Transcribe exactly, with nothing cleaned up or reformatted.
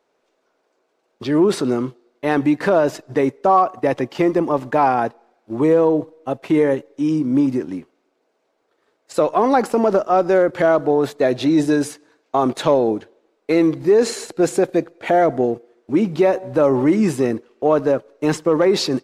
Jerusalem, and because they thought that the kingdom of God will appear immediately. So unlike some of the other parables that Jesus um, told, in this specific parable, we get the reason or the inspiration